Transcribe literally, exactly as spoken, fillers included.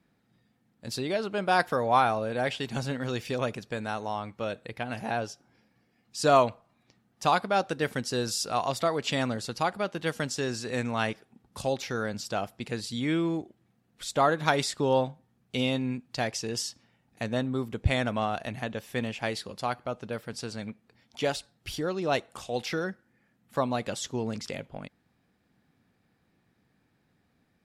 And so you guys have been back for a while. It actually doesn't really feel like it's been that long, but it kind of has. So talk about the differences. I'll start with Chandler. So talk about the differences in like culture and stuff, because you started high school in Texas and then moved to Panama and had to finish high school. Talk about the differences in just purely like culture from like a schooling standpoint.